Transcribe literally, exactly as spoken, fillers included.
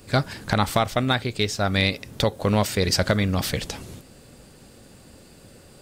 Kanaaf faarfannaa kee keessaa mee tokko nu affeeri, isa kamiin nu affeerta?